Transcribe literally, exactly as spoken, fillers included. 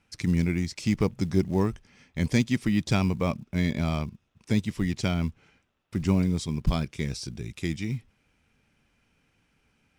communities. Keep up the good work, and thank you for your time about. Uh, thank you for your time for joining us on the podcast today, K G.